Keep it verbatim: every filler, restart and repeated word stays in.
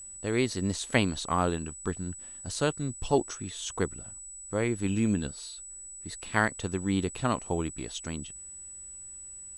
There is in this famous island of Britain a certain paltry scribbler, very voluminous, whose character the reader cannot wholly be a stranger.